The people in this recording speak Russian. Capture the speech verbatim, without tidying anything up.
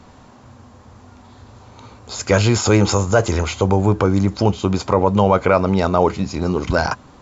Скажи своим создателям, чтобы вы повели функцию беспроводного экрана, мне она очень сильно нужна.